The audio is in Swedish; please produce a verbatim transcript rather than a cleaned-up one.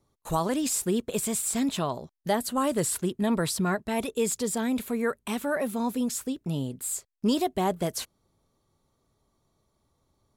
Quality sleep is essential. That's why the Sleep Number Smart Bed is designed for your ever-evolving sleep needs. Need a bed that's